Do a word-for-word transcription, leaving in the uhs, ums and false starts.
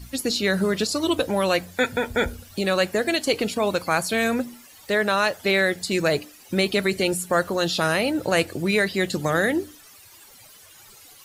this year who are just a little bit more like, uh, uh, uh, you know, like they're going to take control of the classroom. They're not there to like make everything sparkle and shine. Like we are here to learn.